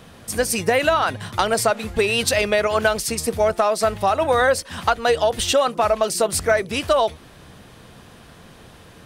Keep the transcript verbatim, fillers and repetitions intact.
na si Dailan. Ang nasabing page ay mayroon ng sixty-four thousand followers at may option para mag-subscribe dito.